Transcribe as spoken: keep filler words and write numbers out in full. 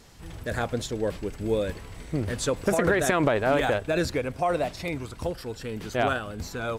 that happens to work with wood. Hmm. And so part That's a great soundbite. I like yeah, that. That is good. And part of that change was a cultural change as yeah. well. And so